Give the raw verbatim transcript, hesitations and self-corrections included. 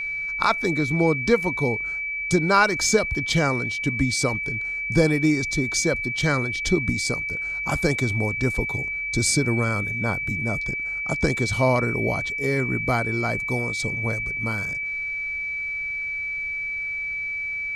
I think it's more difficult to not accept the challenge to be something than it is to accept the challenge to be something. I think it's more difficult to sit around and not be nothing. I think it's harder to watch everybody's life going somewhere but mine.